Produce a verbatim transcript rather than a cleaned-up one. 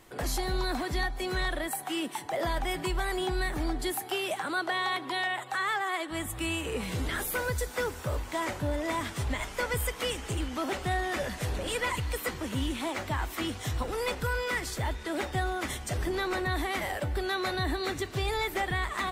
नशे में हो जाती मैं रिस्की, पिला दे दीवानी मैं हूँ जिसकी। I'm a bad girl, I like whiskey। ना समझ तू कोका कोला, मैं तो विस्की थी बोतल। मेरा एक सिप ही है काफी, होने को नशा टोटल। चखना मना है रुकना मना है, मुझे पी ले जरा।